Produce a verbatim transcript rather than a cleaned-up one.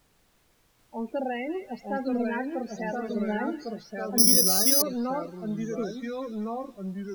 El terreny està dominat per serres grans en direcció nord-sud.